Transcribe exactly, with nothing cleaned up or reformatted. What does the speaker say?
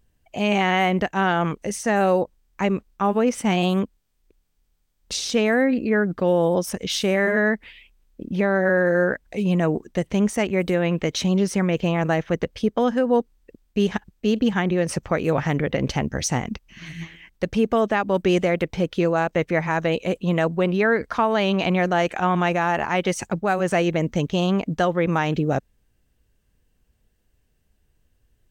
And um, so I'm always saying, share your goals, share your, you know, the things that you're doing, the changes you're making in your life with the people who will be, be behind you and support you one hundred ten percent. Mm-hmm. The people that will be there to pick you up if you're having, you know, when you're calling and you're like, oh my God, I just, what was I even thinking? They'll remind you of